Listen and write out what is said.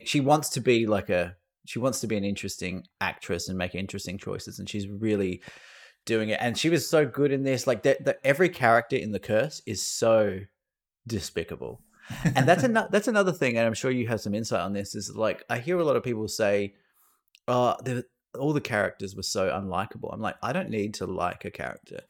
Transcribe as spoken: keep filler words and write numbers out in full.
she wants to be like a, she wants to be an interesting actress and make interesting choices. And she's really doing it. And she was so good in this. Like that, every character in The Curse is so despicable. And that's another, that's another thing. And I'm sure you have some insight on this, is like, I hear a lot of people say, oh, all the characters were so unlikable. I'm like, I don't need to like a character.